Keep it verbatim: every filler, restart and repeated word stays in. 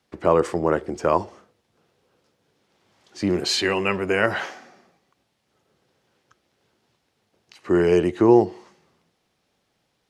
propeller from what I can tell. There's even a serial number there. It's pretty cool.